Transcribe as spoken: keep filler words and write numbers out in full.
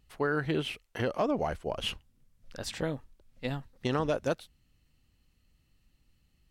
where his, his other wife was. That's true. Yeah. You know, that that's